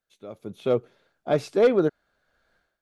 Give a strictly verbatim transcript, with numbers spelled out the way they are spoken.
stuff. And so I stayed with her